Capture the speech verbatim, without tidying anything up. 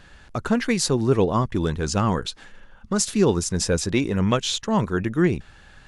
A country so little opulent as ours must feel this necessity in a much stronger degree.